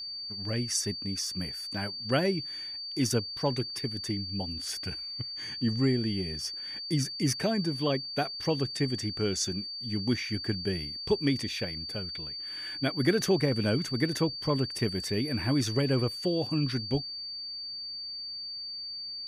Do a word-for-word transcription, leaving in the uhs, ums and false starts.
Ray Sidney Smith. Now, Ray is a productivity monster. He really is. He's, he's kind of like that productivity person you wish you could be. Put me to shame, totally. Now, we're going to talk Evernote. We're going to talk productivity and how he's read over four hundred books